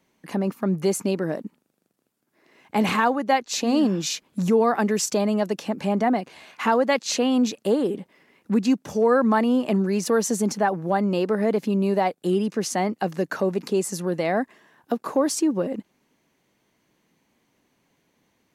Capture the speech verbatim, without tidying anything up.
coming from this neighborhood? And how would that change your understanding of the pandemic? How would that change aid? Would you pour money and resources into that one neighborhood if you knew that eighty percent of the COVID cases were there? Of course you would.